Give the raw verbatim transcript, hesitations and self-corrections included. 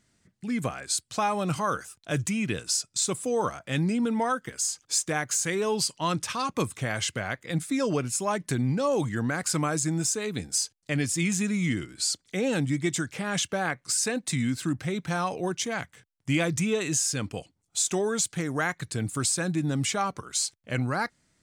Levi's, Plow and Hearth, Adidas, Sephora, and Neiman Marcus. Stack sales on top of cashback and feel what it's like to know you're maximizing the savings. And it's easy to use. And you get your cash back sent to you through PayPal or check. The idea is simple. Stores pay Rakuten for sending them shoppers, and Rakuten